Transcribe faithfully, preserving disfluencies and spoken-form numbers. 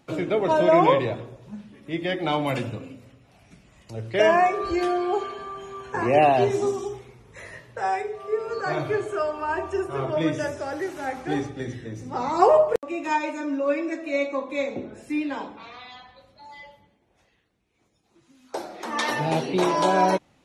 But ಸೂರ್ಯನ idea. ಈ cake ನಾವು ಮಾಡಿದ್ದು. Okay, thank you. Yes. Thank you. Thank you so much. Just a moment, I'll call you back. Please, please, please. Wow. Okay, guys, I'm blowing the cake. Okay, see now. Happy birthday.